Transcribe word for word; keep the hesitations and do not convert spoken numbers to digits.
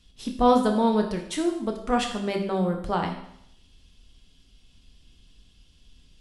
He paused a moment or two, but Proshka made no reply.